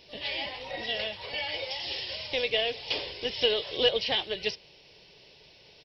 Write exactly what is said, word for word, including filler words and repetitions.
Here we go. This is a little chap that just